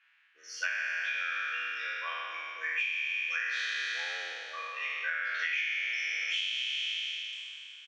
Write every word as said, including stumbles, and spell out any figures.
The second the above equation places the role of a gravitational force.